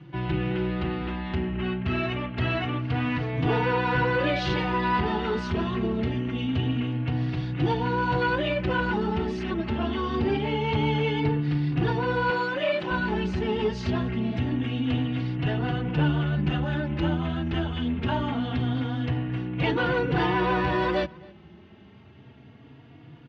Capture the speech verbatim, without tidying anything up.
Lord, shadows following me. Lonely roads come crawling. Lonely voices talking to me. Now I'm gone, now I'm gone, now I'm gone. In my mind.